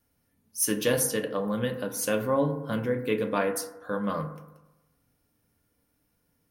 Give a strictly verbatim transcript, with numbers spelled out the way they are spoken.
suggested a limit of several hundred gigabytes per month.